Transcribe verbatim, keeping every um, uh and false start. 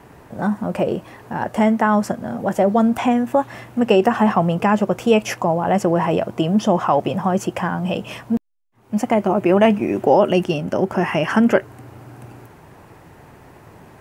啦 ，OK， 誒 ten thousand 啊，或者 one tenth 啦，咁記得喺後面加咗個 th 嘅話咧，就會係由點數後邊開始 count 起。咁咁即係代表咧，如果你見到佢係 hundred